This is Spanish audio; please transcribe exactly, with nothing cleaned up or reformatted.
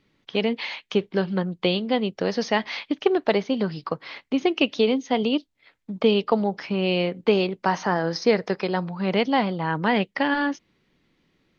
quieren que los mantengan y todo eso. O sea, es que me parece ilógico. Dicen que quieren salir de como que del pasado, ¿cierto? Que la mujer es la de la ama de casa